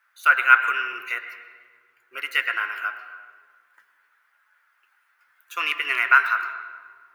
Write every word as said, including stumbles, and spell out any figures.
สวัสดีครับคุณเพชรไม่ได้เจอกันนานนะครับช่วงนี้เป็นยังไงบ้างครับ